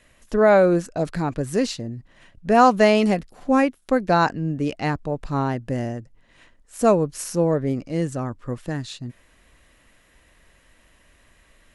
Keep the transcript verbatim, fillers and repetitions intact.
throes of composition, Belvane had quite forgotten the apple pie bed. So absorbing is our profession.